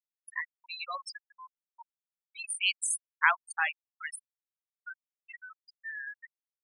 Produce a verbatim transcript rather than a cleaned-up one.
And we also do visits outside the prison, you know, uh,